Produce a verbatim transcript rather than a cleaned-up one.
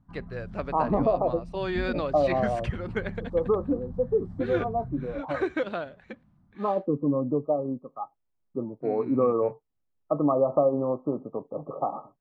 つけて食べたりは、まあ、そういうのはしますけどね。そうですね。それはなしで、はい。まあ、あとその魚介とかでもこう、いろいろ、あとまあ野菜のスープ取ったりとか、